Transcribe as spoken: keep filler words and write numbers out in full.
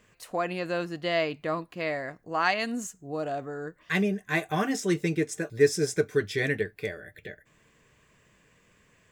twenty of those a day, don't care. Lions, whatever. I mean, I honestly think it's that this is the progenitor character.